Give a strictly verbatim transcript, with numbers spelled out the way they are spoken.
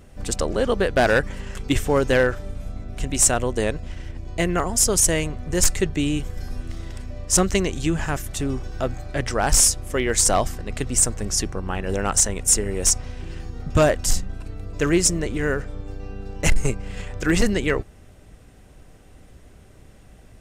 just a little bit better before they can be settled in. And they're also saying this could be something that you have to uh, address for yourself, and it could be something super minor. They're not saying it's serious, but the reason that you're the reason that you're